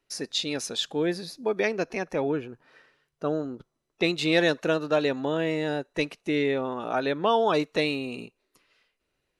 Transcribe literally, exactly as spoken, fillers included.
você tinha essas coisas, se bobear ainda tem até hoje, né? Então, tem dinheiro entrando da Alemanha, tem que ter alemão, aí tem